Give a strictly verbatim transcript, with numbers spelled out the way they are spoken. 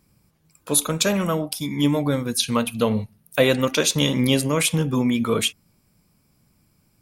"Po skończeniu nauki nie mogłem wytrzymać w domu, a jednocześnie nieznośny był mi gość."